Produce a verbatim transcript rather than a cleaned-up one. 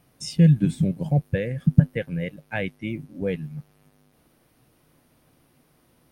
L'initiale de son grand-père paternel a été Whelme.